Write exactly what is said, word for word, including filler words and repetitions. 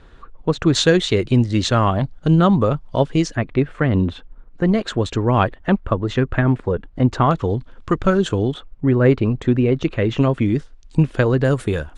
was to associate in the design a number of his active friends. The next was to write and publish a pamphlet entitled Proposals Relating to the Education of Youth in Philadelphia.